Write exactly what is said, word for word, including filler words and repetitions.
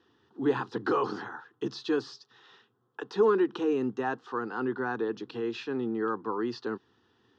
we have to go there. It's just two hundred K in debt for an undergrad education and you're a barista.